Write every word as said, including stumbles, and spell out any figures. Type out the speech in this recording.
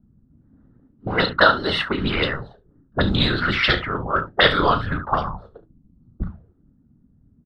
We have done this for years and used the schedule on everyone who passed.